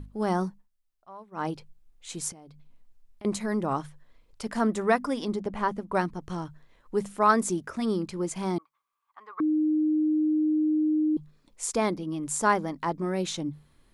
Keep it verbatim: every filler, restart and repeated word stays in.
"Well, all right," she said, and turned off, to come directly into the path of Grandpapa, with Phronsie clinging to his hand, and the standing in silent admiration.